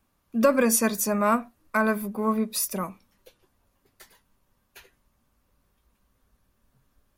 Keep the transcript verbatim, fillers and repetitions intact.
Dobre serce ma, ale w głowie pstro.